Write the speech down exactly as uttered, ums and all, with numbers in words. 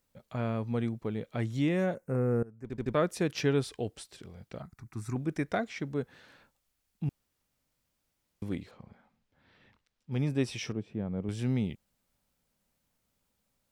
в Маріуполі, а є е, депортація через обстріли. Так? Тобто зробити так, щоб виїхали. Мені здається, що росіяни розуміють,